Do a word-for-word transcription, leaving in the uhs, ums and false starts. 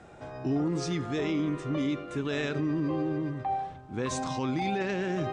Und sie weint mit Tränen, west Cholile